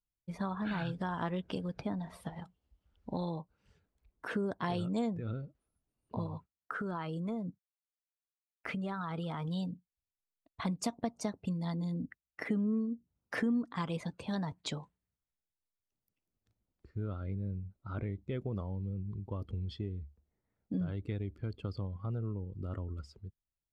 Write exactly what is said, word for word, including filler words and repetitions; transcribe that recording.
그래서 한 아이가 알을 깨고 태어났어요. 어, 그 내가, 아이는, 내가, 어, 어, 그 아이는 그냥 알이 아닌 반짝반짝 빛나는 금, 금 알에서 태어났죠. 그 아이는 알을 깨고 나오면과 동시에 음, 날개를 펼쳐서 하늘로 날아올랐습니다.